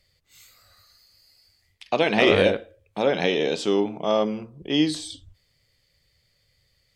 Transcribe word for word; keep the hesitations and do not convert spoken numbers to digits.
I don't hate I it. it. I don't hate it at all. Um, he's